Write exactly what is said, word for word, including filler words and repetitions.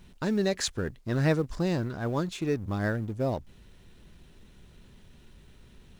I'm an expert, and I have a plan I want you to admire and develop.